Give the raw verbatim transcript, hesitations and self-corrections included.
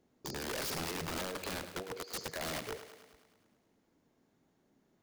Is there yes Native American or Pacific Islander?